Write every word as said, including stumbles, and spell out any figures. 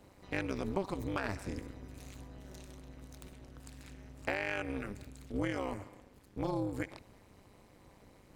into the book of Matthew. And we'll move